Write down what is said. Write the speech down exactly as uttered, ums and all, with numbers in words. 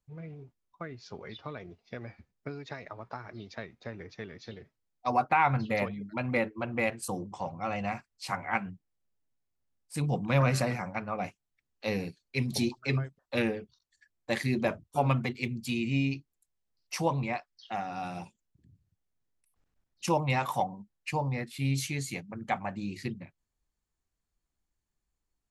ไม่ค่อยสวยเท่าไหร่นี่ใช่ไหมเออใช่อวตารนี่ใช่ใช่เลยใช่เลยใช่เลยอวตารมันแบนสวยอยู่นะมันแบนมันแบนสูงของอะไรนะฉางอันซึ่งผมไม่อ่ไว้ใช้ฉางาอันเท่าไหร่เออ เอ็ม จี ผมก็ไม่เอ็มค่อยเออแต่คือแบบพอมันเป็น เอ็ม จี ที่ช่วงเนี้ยเอ่อช่วงเนี้ยของช่วงเนี้ยที่ชื่อเสียงมันกลับมาดีขึ้นเนี่ย